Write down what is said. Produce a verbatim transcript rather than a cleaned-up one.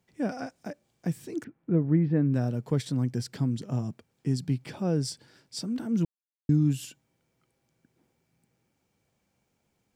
Yeah, I, I think the reason that a question like this comes up is because sometimes we use